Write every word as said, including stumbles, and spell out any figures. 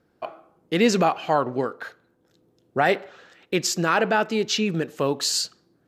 It is about hard work, right? It's not about the achievement, folks.